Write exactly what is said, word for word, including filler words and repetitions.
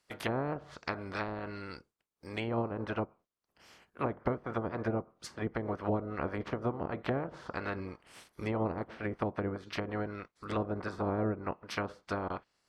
I guess, and then Neon ended up, like, both of them ended up sleeping with one of each of them, I guess, and then Neon actually thought that it was genuine love and desire and not just, uh,